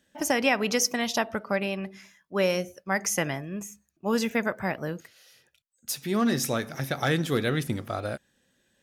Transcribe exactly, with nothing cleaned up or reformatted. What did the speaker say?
Episode, yeah, we just finished up recording with Mark Simmons. What was your favorite part, Luke? To be honest, like I th- I enjoyed everything about it.